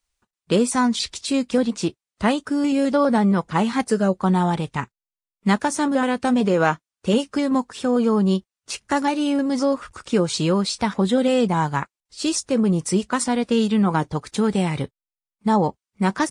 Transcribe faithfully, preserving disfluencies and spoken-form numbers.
零三式中距離地対空誘導弾の開発が行われた。中サム改めでは、低空目標用に窒化ガリウム増幅器を使用した補助レーダーがシステムに追加されているのが特徴である。なお、中